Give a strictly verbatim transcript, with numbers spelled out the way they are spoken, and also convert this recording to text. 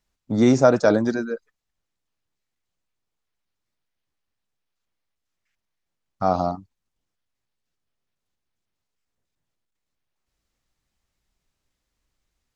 यही सारे चैलेंजेस है। हाँ हाँ।